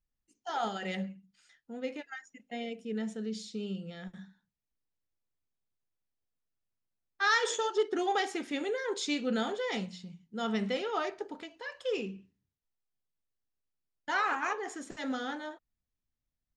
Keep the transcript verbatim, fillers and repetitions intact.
História. Vamos ver o que mais que tem aqui nessa listinha. Ai, Show de Truman, esse filme não é antigo, não, gente. Noventa e oito. Por que que tá aqui? Tá, nessa semana.